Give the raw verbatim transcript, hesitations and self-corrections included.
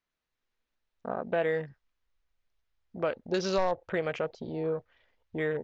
uh, better. But this is all pretty much up to you. You're